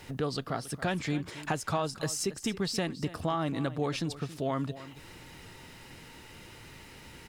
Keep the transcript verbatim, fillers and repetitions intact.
bills across the country has caused a sixty percent decline in abortions performed